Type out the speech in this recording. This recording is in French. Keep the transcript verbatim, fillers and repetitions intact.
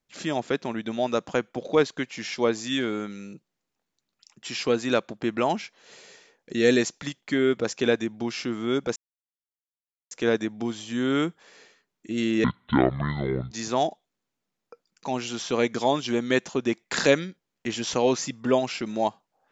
fille, en fait, on lui demande après pourquoi est-ce que tu choisis, euh, tu choisis la poupée blanche. Et elle explique que parce qu'elle a des beaux cheveux, parce qu'elle a des beaux yeux. Et elle termine en disant, quand je serai grande, je vais mettre des crèmes et je serai aussi blanche moi.